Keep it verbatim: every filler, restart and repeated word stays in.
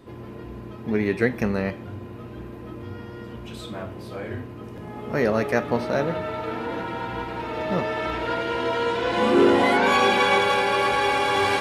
What are you drinking there? Just some apple cider. Oh, you like apple cider? Oh.